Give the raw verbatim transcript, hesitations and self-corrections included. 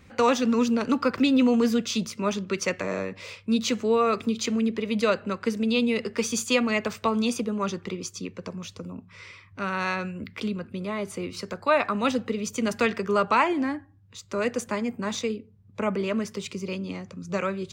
тоже нужно, ну, как минимум изучить. Может быть, это ничего ни к чему не приведет, но к изменению экосистемы это вполне себе может привести, потому что, ну, климат меняется и все такое, а может привести настолько глобально, что это станет нашей проблемой с точки зрения там, здоровья